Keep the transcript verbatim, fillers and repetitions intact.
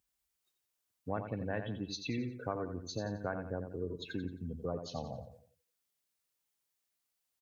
One can imagine these two, covered with sand, running down the little street in the bright sunlight.